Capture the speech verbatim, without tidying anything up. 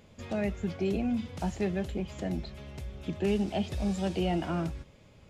zu dem, was wir wirklich sind. Die bilden echt unsere D N A.